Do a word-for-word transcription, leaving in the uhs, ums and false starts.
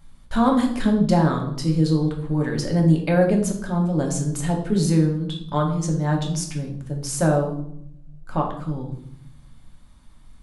Tom had come down to his old quarters, and in the arrogance of convalescence had presumed on his imagined strength, and so caught cold.